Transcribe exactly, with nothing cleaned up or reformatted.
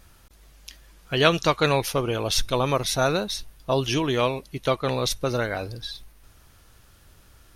Allà on toquen al febrer les calamarsades, al juliol hi toquen les pedregades.